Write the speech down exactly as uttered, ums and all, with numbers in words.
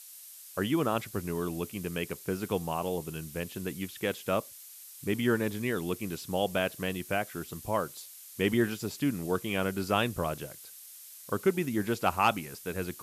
Are you an entrepreneur looking to make a physical model of an invention that you've sketched up? Maybe you're an engineer looking to small batch manufacture some parts. Maybe you're just a student working on a design project. Or it could be that you're just a hobbyist that has a